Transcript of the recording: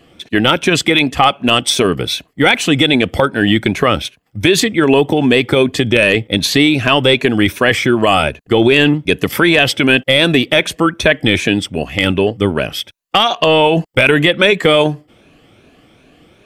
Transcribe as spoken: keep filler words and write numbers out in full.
You're not just getting top-notch service. You're actually getting a partner you can trust. Visit your local Maaco today and see how they can refresh your ride. Go in, get the free estimate, and the expert technicians will handle the rest. Uh-oh, better get Maaco.